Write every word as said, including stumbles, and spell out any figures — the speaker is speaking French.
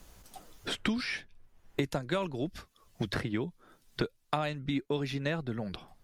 Stooges est un girl group ou trio de R and B originaire de Londres.